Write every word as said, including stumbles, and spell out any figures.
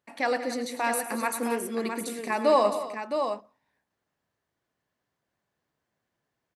Aquela que a gente faz a massa no, no liquidificador.